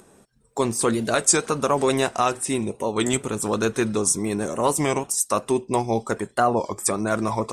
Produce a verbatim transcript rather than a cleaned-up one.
Консолідація та дроблення акцій не повинні призводити до зміни розміру статутного капіталу акціонерного